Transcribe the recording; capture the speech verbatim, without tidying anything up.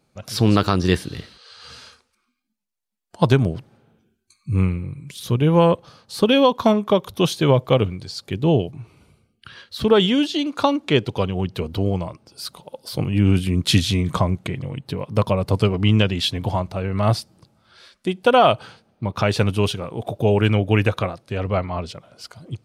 そんな感じですね。まあでも、うん、それは、それは感覚としてわかるんですけど、それは友人関係とかにおいてはどうなんですか？その友人、知人関係においては。だから例えばみんなで一緒にご飯食べますって言ったら、まあ会社の上司が、ここは俺のおごりだからってやる場合もあるじゃないですか。一